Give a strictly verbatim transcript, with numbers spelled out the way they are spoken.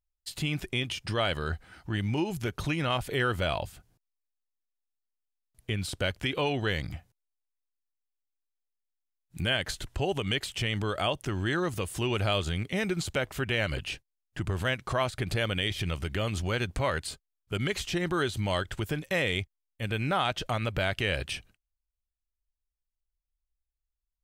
sixteenth inch driver, remove the clean-off air valve. Inspect the O-ring. Next, pull the mixed chamber out the rear of the fluid housing and inspect for damage. To prevent cross-contamination of the gun's wetted parts, the mixed chamber is marked with an A and a notch on the back edge.